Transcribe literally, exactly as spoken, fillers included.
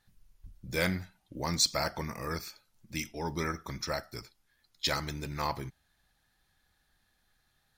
Then, once back on Earth, the orbiter contracted, jamming the knob in.